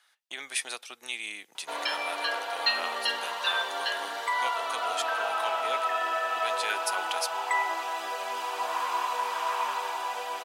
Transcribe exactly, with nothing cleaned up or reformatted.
i my byśmy zatrudnili dziennikarza, redaktora, studenta, kogoś, kogokolwiek, kto będzie cały czas